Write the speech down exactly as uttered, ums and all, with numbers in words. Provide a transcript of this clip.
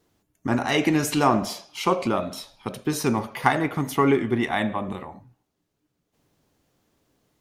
Mein eigenes Land, Schottland, hat bisher noch keine Kontrolle über die Einwanderung.